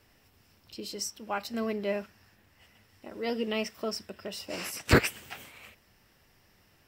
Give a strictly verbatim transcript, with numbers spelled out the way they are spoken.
She's just watching the window. Got a real good, nice close-up of Chris' face.